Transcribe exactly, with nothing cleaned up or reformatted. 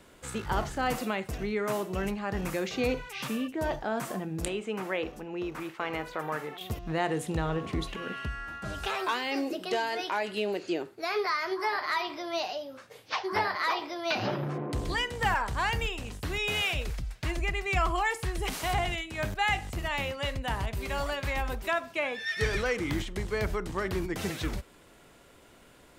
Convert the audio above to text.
The upside to my three-year-old learning how to negotiate, she got us an amazing rate when we refinanced our mortgage. That is not a true story. I'm done arguing with you. Linda, I'm done arguing with you. I'm done arguing with you. Linda, honey, sweetie, there's gonna be a horse's head in your bed tonight, Linda, if you don't let me have a cupcake. Yeah, lady, you should be barefoot and pregnant in the kitchen.